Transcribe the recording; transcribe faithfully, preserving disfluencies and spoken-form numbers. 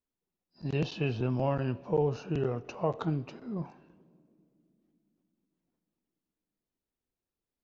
This is the Morning Post you're talking to.